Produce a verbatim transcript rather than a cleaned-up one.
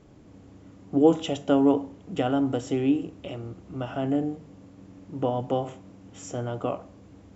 Worcester Road Jalan Berseri and Maghain Aboth Synagogue